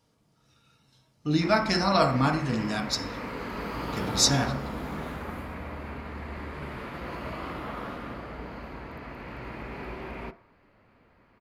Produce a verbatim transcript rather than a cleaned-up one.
Li va quedar l'armari del llàtzer, que per cert